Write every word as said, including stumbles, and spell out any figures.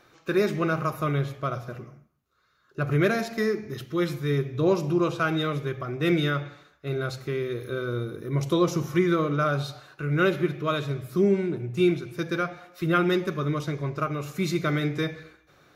tres buenas razones para hacerlo. La primera es que después de dos duros años de pandemia en las que eh, hemos todos sufrido las reuniones virtuales en Zoom, en Teams, etcétera, finalmente podemos encontrarnos físicamente